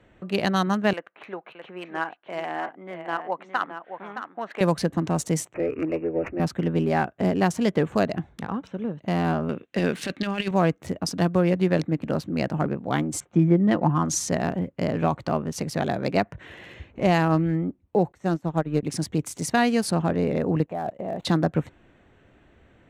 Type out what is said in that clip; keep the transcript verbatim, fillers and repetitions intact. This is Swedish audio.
Och en annan väldigt klok kvinna, eh, Nina Åksam. Mm. Hon skrev också ett fantastiskt inlägg igår som jag skulle vilja eh, läsa lite ur. Får jag det? Ja, absolut. Eh, för att nu har det ju varit, alltså det här började ju väldigt mycket då med Harvey Weinstein och hans eh, rakt av sexuella övergrepp. Eh, och sen så har det ju liksom spritts till Sverige och så har det olika eh, kända profiler